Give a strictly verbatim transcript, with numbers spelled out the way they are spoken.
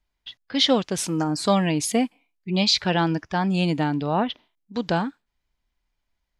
Kış ortasından sonra ise güneş karanlıktan yeniden doğar. Bu da